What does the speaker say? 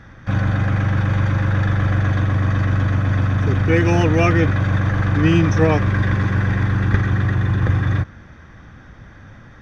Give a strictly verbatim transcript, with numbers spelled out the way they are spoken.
It's a big old rugged, mean truck.